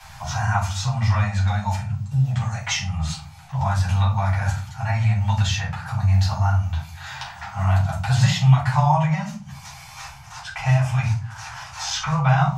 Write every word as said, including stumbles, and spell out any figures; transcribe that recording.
to have some rays going off in all directions. Otherwise it'll look like a, an alien mothership coming into land. Alright, I've positioned my card again. Just carefully scrub out